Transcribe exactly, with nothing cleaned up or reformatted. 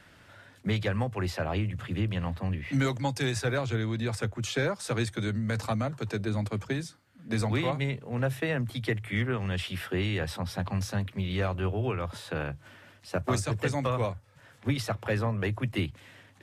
Mais également pour les salariés du privé, bien entendu. Mais augmenter les salaires, j'allais vous dire, ça coûte cher, ça risque de mettre à mal peut-être des entreprises, des emplois. Oui, mais on a fait un petit calcul, on a chiffré à cent cinquante-cinq milliards d'euros, alors ça, ça parle oui, ça représente pas... quoi ? Oui, ça représente, bah écoutez,